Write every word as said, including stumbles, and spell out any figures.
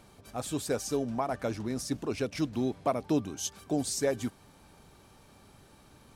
Associação Maracajuense Projeto Judô para Todos, com sede